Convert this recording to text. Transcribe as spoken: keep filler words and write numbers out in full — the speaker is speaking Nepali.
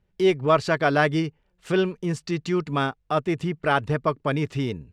एक वर्षका लागि फिल्म इन्स्टिट्युटमा अतिथि प्राध्यापक पनि थिइन्।